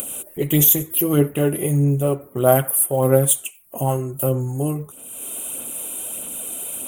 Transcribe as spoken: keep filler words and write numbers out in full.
It is situated in the Black Forest on the Murg